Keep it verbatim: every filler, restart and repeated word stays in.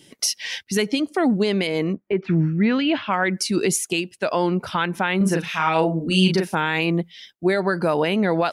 Because I think for women, it's really hard to escape the own confines of how we define where we're going or what